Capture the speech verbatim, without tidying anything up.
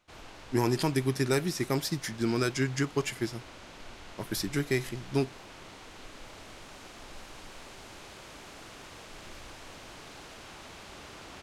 Mais en étant dégoûté de la vie, c'est comme si tu demandes à Dieu, Dieu, pourquoi tu fais ça? Alors que c'est Dieu qui a écrit. Donc,